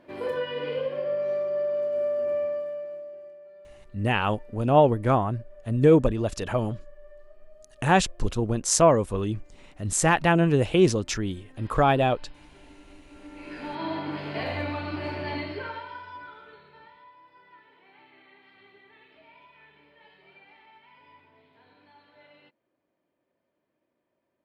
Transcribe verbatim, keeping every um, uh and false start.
Now, when all were gone, and nobody left at home, Ashputtel went sorrowfully and sat down under the hazel tree and cried out,